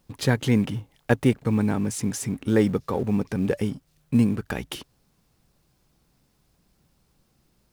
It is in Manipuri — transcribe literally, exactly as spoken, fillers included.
ꯆꯥꯛꯂꯦꯟꯒꯤ ꯑꯇꯦꯛꯄ ꯃꯅꯥ-ꯃꯁꯤꯡꯁꯤꯡ ꯂꯩꯕ ꯀꯥꯎꯕ ꯃꯇꯝꯗ ꯑꯩ ꯅꯤꯡꯕ ꯀꯥꯏꯈꯤ꯫